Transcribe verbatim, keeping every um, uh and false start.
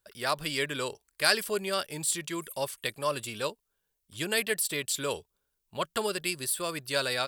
యాభై ఏడులో California institute of టెక్నాలజీలో యునైటెడ్ స్టేట్స్లో మొట్టమొదటి విశ్వవిద్యాలయ